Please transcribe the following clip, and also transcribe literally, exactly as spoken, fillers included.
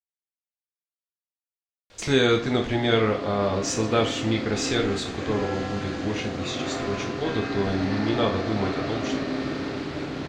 Если ты, например, создашь микросервис, у которого будет больше тысячи строчек кода, то не надо думать о том, что